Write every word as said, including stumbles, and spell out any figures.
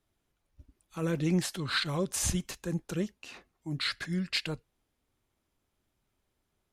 Allerdings durchschaut Sid den Trick und spült statt